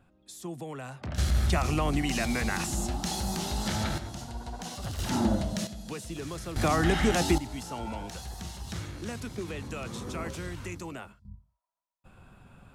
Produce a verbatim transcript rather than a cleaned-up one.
Sauvons-la, car l'ennui la menace. Voici le muscle car le plus rapide et puissant au monde. La toute nouvelle Dodge Charger Daytona.